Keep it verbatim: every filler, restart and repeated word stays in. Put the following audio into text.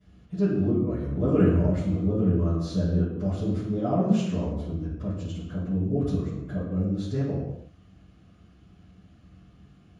He didn't look like a livery horse, and the liveryman said he had bought him from the Armstrongs when they purchased a couple of motors and cut round the stable.